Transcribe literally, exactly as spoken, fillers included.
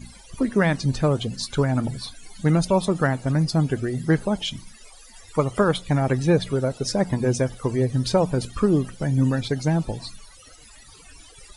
If we grant intelligence to animals, we must also grant them in some degree reflection, for the first cannot exist without the second, as F. Cuvier himself has proved by numerous examples.